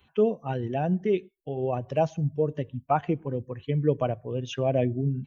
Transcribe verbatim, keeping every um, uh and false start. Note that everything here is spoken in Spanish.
adelante o atrás un portaequipaje, por, por ejemplo, para poder llevar algún